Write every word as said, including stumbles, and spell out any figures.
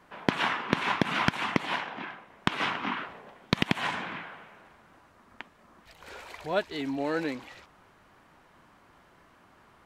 What a morning.